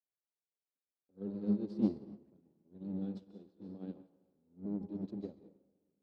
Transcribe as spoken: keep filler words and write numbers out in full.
Right, you have the scene. Really nice place. We might move them together.